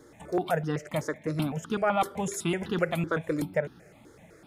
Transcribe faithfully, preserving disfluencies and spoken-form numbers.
को एडजस्ट कर सकते हैं। उसके बाद आपको सेव के बटन पर क्लिक कर